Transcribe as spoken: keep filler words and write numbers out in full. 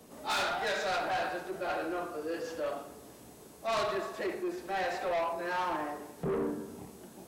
I guess I've had just about enough of this stuff. I'll just take this mask off now and